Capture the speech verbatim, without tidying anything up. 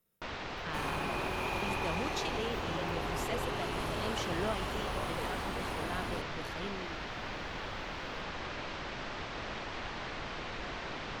ההזדהות שלי היא מבוססת על דברים שלא הייתי בכך יכולה בחיים